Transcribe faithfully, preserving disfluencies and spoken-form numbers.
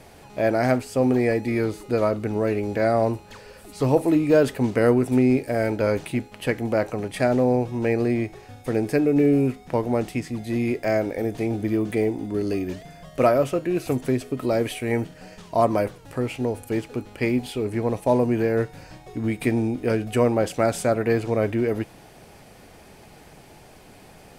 and I have so many ideas that I've been writing down. So hopefully you guys can bear with me and uh, keep checking back on the channel, mainly for Nintendo news, Pokemon T C G, and anything video game related. But I also do some Facebook live streams on my personal Facebook page, so if you want to follow me there, we can uh, join my Smash Saturdays when I do every